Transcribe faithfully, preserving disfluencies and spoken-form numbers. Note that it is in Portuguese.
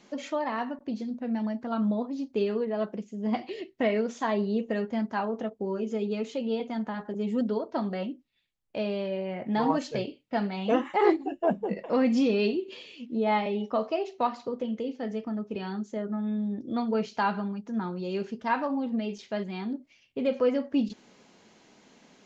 Eu chorava pedindo pra minha mãe, pelo amor de Deus, ela precisa para eu sair, para eu tentar outra coisa. E aí eu cheguei a tentar fazer judô também. É, não Nossa. gostei também, odiei. E aí, qualquer esporte que eu tentei fazer quando criança, eu não, não gostava muito, não. E aí eu ficava alguns meses fazendo, e depois eu pedi